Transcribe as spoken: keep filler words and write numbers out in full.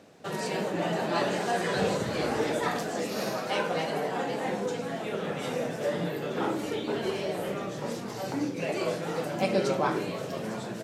Eccoci qua.